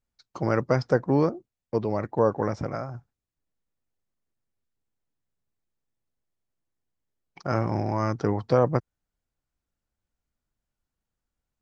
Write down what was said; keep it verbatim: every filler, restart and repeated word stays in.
¿Comer pasta cruda o tomar Coca-Cola salada? Ah, ¿te gusta la pasta?